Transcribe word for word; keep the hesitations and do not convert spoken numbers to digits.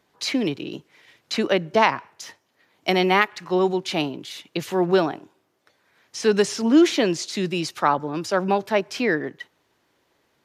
opportunity to adapt and enact global change if we're willing. So the solutions to these problems are multi-tiered.